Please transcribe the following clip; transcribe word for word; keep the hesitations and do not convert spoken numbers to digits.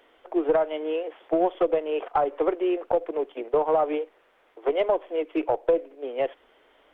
zranení spôsobených aj tvrdým kopnutím do hlavy v nemocnici o päť dní neskôr